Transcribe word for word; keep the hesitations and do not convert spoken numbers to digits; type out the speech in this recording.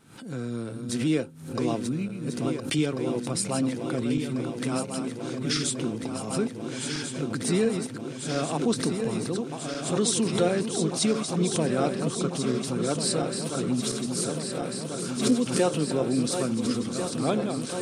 две главы этого первого послания к Коринфянам, пятую и шестую главы, где апостол Павел рассуждает о тех непорядках, которые творятся в Коринфской церкви. Ну вот пятую главу мы с вами уже разобрали.